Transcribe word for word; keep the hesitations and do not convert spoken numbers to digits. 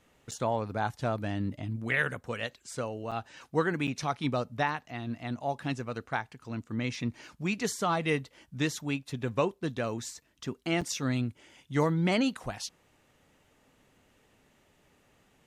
stall or the bathtub and, and where to put it. So uh, we're going to be talking about that and, and all kinds of other practical information. We decided this week to devote the dose to answering your many questions.